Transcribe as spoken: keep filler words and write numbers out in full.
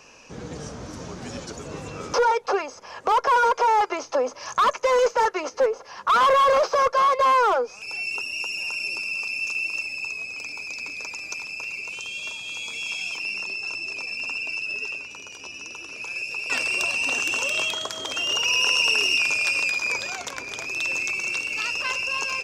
Twist, Bokalaka Bistris, Activista Bistris, Ararusoganos!